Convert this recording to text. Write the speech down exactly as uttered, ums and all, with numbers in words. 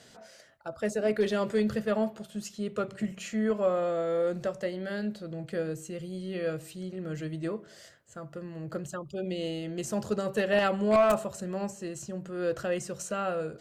Après, c'est vrai que j'ai un peu une préférence pour tout ce qui est pop culture, euh, entertainment, donc euh, séries, euh, films, jeux vidéo. C'est un peu mon, comme c'est un peu mes, mes centres d'intérêt à moi, forcément, c'est si on peut travailler sur ça, euh,